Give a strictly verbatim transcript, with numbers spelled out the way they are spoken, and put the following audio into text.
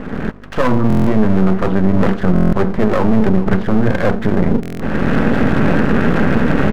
Ciò non avviene nella fase di immersione, poiché l'aumento di pressione è più lento.